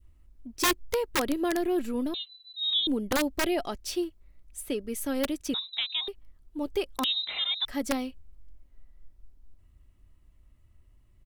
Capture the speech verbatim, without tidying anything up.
ଯେତେ ପରିମାଣର ଋଣ ମୁଣ୍ଡ ଉପରେ ଅଛି, ସେ ବିଷୟରେ ଚିନ୍ତା କଲେ ମୋତେ ଅସ୍ଵସ୍ତି ଦେଖାଯାଏ।